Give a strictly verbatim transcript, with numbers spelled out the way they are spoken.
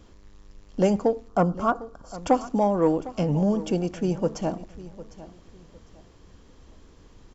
Lengkok Empat, Strathmore Road and Moon twenty-three Hotel.